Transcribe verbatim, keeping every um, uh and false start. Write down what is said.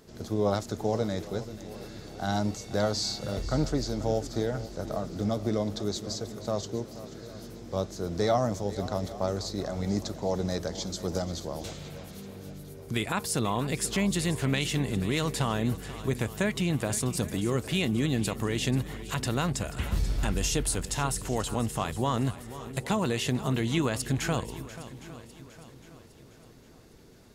that we will have to coordinate with. And there's uh, countries involved here that are, do not belong to a specific task group, but uh, they are involved in counter-piracy, and we need to coordinate actions with them as well. The Absalon exchanges information in real time with the thirteen vessels of the European Union's operation Atalanta and the ships of Task Force one fifty-one, a coalition under U S control.